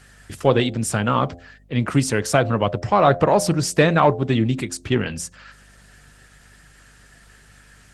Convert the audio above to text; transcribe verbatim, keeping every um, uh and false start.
before they even sign up and increase their excitement about the product, but also to stand out with a unique experience.